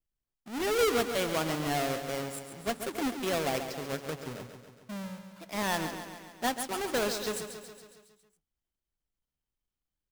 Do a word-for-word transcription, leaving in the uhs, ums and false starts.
really what they want to know is, what's it going to feel like to work with you? And that's one of those just